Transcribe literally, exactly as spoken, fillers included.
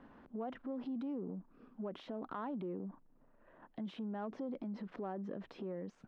What will he do? What shall I do?" And she melted into floods of tears.